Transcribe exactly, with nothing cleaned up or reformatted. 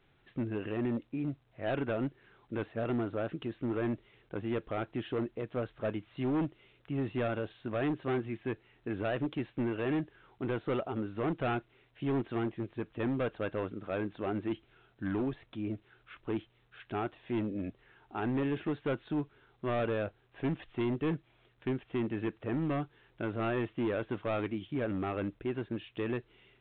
Rennen in Herdern. Und das Herdermer Seifenkistenrennen, das ist ja praktisch schon etwas Tradition. Dieses Jahr das zweiundzwanzigste Seifenkistenrennen und das soll am Sonntag, vierundzwanzigsten September zweitausenddreiundzwanzig, losgehen, sprich stattfinden. Anmeldeschluss dazu war der fünfzehnte September. Das heißt, die erste Frage, die ich hier an Maren Petersen stelle,